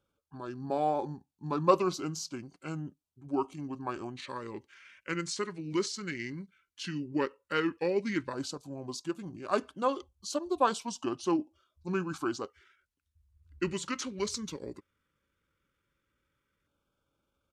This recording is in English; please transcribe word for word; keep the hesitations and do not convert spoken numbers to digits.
my mom, my mother's instinct and working with my own child. And instead of listening to what all the advice everyone was giving me, I now some of the advice was good. So let me rephrase that. It was good to listen to all the